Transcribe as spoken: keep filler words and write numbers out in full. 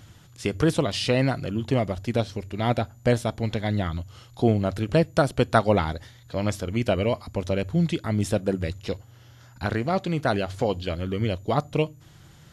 Si è preso la scena nell'ultima partita sfortunata persa a Pontecagnano, con una tripletta spettacolare, che non è servita però a portare punti a mister Del Vecchio. Arrivato in Italia a Foggia nel duemilaquattro,